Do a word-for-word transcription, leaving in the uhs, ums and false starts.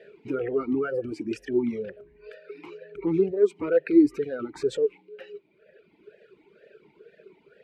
de los lugares donde se distribuyen los libros para que estén al acceso